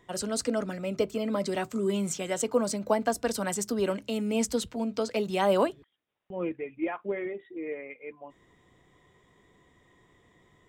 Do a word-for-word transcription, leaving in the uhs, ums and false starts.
son los que normalmente tienen mayor afluencia. ¿Ya se conocen cuántas personas estuvieron en estos puntos el día de hoy? Desde el día jueves eh, hemos